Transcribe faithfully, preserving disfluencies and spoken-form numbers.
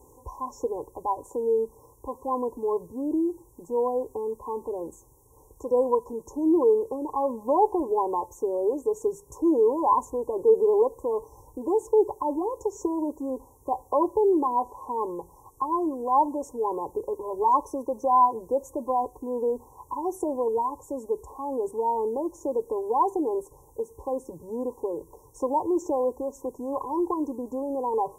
passionate about singing perform with more beauty, joy, and confidence. Today we're continuing in our vocal warm-up series. This is two. Last week I gave you the lip trill. This week I want to share with you the open mouth hum. I love this warm-up. It relaxes the jaw, gets the breath moving, also relaxes the tongue as well, and makes sure that the resonance is placed beautifully. So let me share with this with you. I'm going to be doing it on a